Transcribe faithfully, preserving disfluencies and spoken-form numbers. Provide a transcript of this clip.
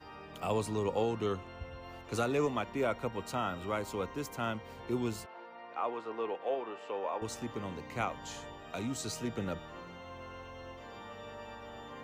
I was a little older, because I lived with my tia a couple times, right? So at this time, it was, I was a little older, so I was sleeping on the couch. I used to sleep in the